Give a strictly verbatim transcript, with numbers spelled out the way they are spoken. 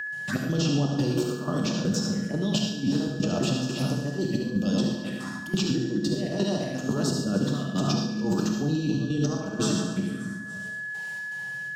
how much you want to pay for car insurance, and they'll show you the options have a big budget. Get your report today at progressive dot com. Over twenty-eight million dollars.